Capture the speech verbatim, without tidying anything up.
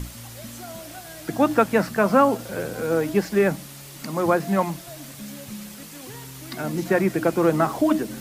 Так вот, как я сказал, если мы возьмем метеориты, которые находят